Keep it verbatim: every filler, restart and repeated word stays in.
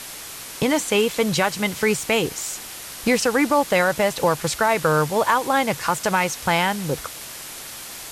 in a safe and judgment-free space. Your Cerebral therapist or prescriber will outline a customized plan with